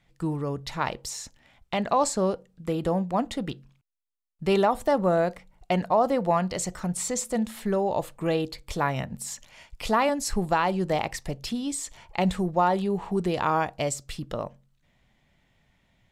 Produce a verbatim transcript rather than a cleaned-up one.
guru types. And also, they don't want to be. They love their work, and all they want is a consistent flow of great clients. Clients who value their expertise and who value who they are as people.